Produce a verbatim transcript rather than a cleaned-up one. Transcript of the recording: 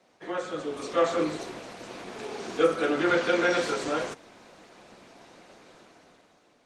Questions or discussions? Can we give it ten minutes, that's nice.